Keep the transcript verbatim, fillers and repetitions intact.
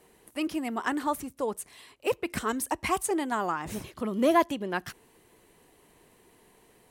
thinking them unhealthy thoughts, it becomes a pattern in our life. このネガティブな